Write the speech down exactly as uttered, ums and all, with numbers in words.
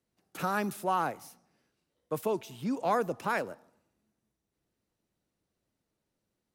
Time flies. But folks, you are the pilot.